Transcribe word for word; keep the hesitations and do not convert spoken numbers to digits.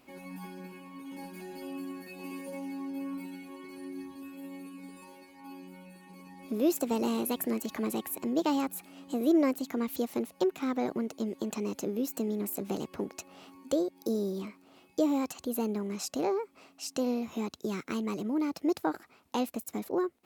Wüstewelle sechsundneunzig Komma sechs Megahertz, siebenundneunzig Komma fünfundvierzig im Kabel und im Internet wüste Welle punkt de. Ihr hört die Sendung Still. Still hört ihr einmal im Monat, Mittwoch, elf bis zwölf Uhr.